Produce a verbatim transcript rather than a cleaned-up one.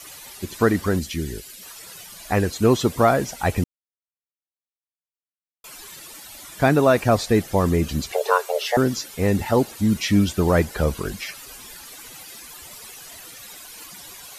It's Freddie Prinze Junior And it's no surprise, I can kind of like how State Farm agents can talk insurance and help you choose the right coverage.